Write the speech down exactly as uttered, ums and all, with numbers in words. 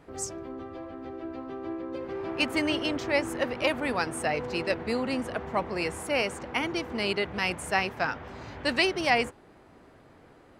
It's in the interests of everyone's safety that buildings are properly assessed and, if needed, made safer. The V B A's